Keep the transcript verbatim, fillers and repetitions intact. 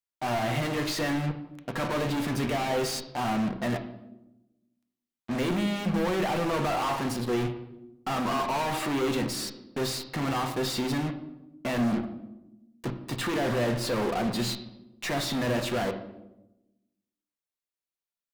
uh, Hendrickson, a couple other defensive guys, um, and maybe Boyd, I don't know about offensively, um, are all free agents this coming off this season, and the, the tweet I read, so I'm just trusting that that's right.